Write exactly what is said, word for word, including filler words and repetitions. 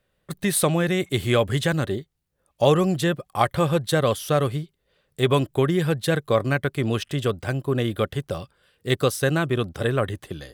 ପରବର୍ତ୍ତୀ ସମୟରେ ଏହି ଅଭିଯାନରେ ଔରଙ୍ଗଜେବ୍ ଆଠ ହଜାର ଅଶ୍ୱାରୋହୀ ଏବଂ କୋଡ଼ିଏ ହଜାର କର୍ଣ୍ଣାଟକୀ ମୁଷ୍ଟିଯୋଦ୍ଧାଙ୍କୁ ନେଇ ଗଠିତ ଏକ ସେନା ବିରୁଦ୍ଧରେ ଲଢ଼ିଥିଲେ ।